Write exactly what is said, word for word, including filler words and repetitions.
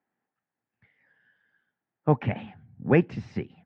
Okay, wait to see.